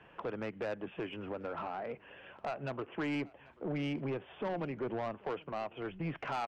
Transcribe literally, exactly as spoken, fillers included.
to make bad decisions when they're high. Uh, number three, we, we have so many good law enforcement officers. These cops